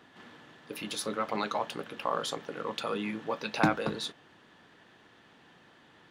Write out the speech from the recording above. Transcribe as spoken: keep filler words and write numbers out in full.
If you just look it up on like Ultimate Guitar or something, it'll tell you what the tab is.